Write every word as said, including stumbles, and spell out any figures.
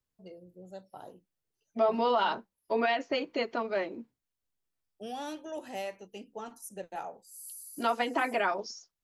Deus, Deus é pai. Vamos lá. O meu é S I T também. Um ângulo reto tem quantos graus? noventa graus.